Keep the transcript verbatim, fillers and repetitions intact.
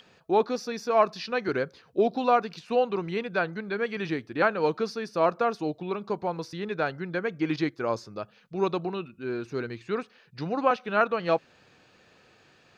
Vaka sayısı artışına göre okullardaki son durum yeniden gündeme gelecektir. Yani vaka sayısı artarsa okulların kapanması yeniden gündeme gelecektir aslında. Burada bunu e, söylemek istiyoruz. Cumhurbaşkanı Erdoğan yaptığı